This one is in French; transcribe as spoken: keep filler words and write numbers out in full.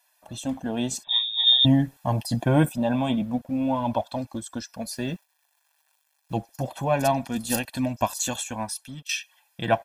J'ai l'impression que le risque diminue un petit peu. Finalement, il est beaucoup moins important que ce que je pensais. Donc pour toi, là, on peut directement partir sur un speech et leur